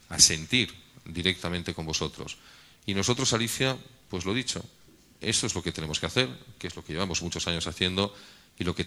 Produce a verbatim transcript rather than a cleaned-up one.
a sentir directamente con vosotros. Y nosotros, Alicia, pues lo dicho, eso es lo que tenemos que hacer, que es lo que llevamos muchos años haciendo y lo que